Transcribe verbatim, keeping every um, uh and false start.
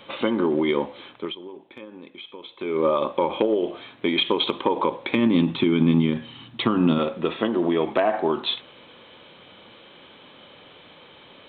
finger wheel, there's a little pin that you're supposed to, uh, a hole that you're supposed to poke a pin into, and then you turn the, the finger wheel backwards.